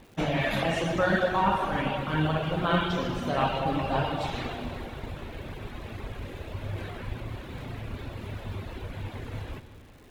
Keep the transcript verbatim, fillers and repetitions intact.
as a burnt offering on one of the mountains that I'll point out to you.